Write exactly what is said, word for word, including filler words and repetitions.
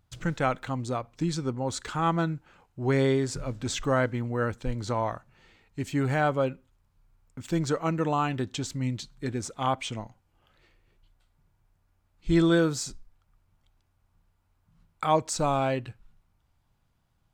This printout comes up. These are the most common ways of describing where things are. If you have a, if things are underlined, it just means it is optional. He lives outside